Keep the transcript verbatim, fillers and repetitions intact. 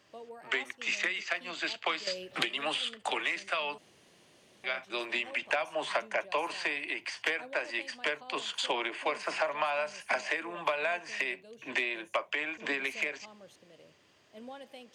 veintiséis años después, venimos con esta otra donde invitamos a catorce expertas y expertos sobre Fuerzas Armadas a hacer un balance del papel del ejército